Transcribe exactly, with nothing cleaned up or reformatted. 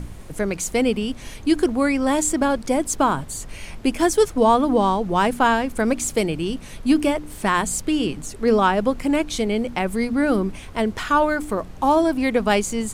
From Xfinity, you could worry less about dead spots. Because with wall-to-wall Wi-Fi from Xfinity, you get fast speeds, reliable connection in every room, and power for all of your devices